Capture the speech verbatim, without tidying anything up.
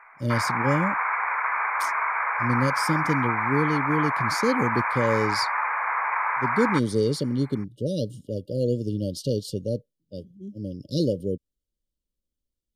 And I said, well, I mean, that's something to really, really consider because the good news is, I mean, you can drive like all over the United States. So that, like, Mhm. I mean, I love road